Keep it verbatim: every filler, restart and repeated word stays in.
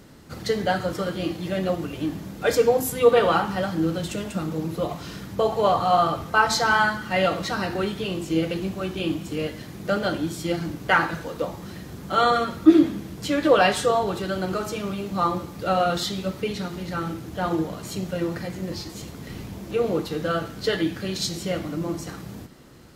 甄子丹合作的电影《一个人的武林》，而且公司又为我安排了很多的宣传工作，包括呃巴沙，还有上海国际电影节、北京国际电影节等等一些很大的活动。嗯，其实对我来说，我觉得能够进入英皇，呃，是一个非常非常让我兴奋又开心的事情，因为我觉得这里可以实现我的梦想。